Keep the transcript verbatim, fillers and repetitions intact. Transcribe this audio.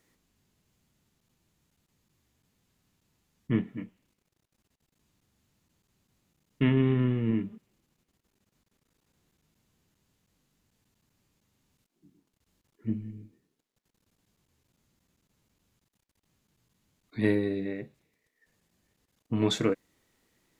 うん、うん。うーん。うん。へえ、面白い。